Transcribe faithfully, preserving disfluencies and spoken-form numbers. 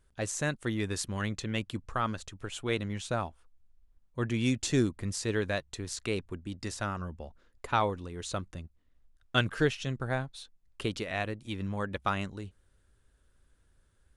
I sent for you this morning to make you promise to persuade him yourself. Or do you too consider that to escape would be dishonorable, cowardly, or something unchristian, perhaps?" Katya added, even more defiantly.